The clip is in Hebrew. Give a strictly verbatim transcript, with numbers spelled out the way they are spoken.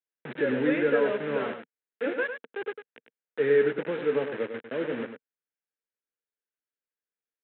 של וויד על האופנוע. בסופו של דבר,